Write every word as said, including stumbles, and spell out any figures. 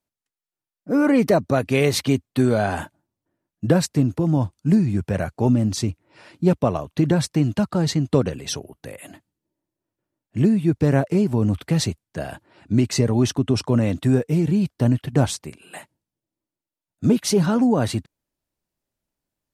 Yritäpä keskittyä. Dustin pomo Lyijyperä komensi ja palautti Dustin takaisin todellisuuteen. Lyijyperä ei voinut käsittää, miksi ruiskutuskoneen työ ei riittänyt Dustille. Miksi haluaisit